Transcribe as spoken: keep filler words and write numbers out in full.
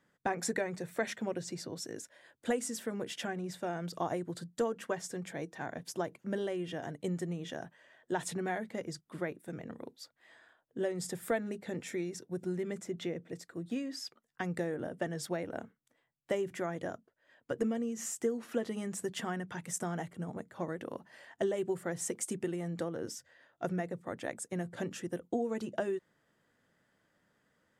Banks are going to fresh commodity sources, places from which Chinese firms are able to dodge Western trade tariffs like Malaysia and Indonesia. Latin America is great for minerals. Loans to friendly countries with limited geopolitical use, Angola, Venezuela. They've dried up, but the money is still flooding into the China-Pakistan Economic Corridor, a label for a sixty billion dollars of mega projects in a country that already owes